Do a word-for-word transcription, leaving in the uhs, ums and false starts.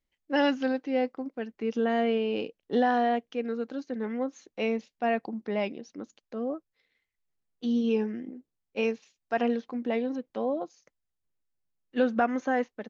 No, solo te iba a compartir la de la que nosotros tenemos es para cumpleaños más que todo y em, es para los cumpleaños de todos. Los vamos a despertar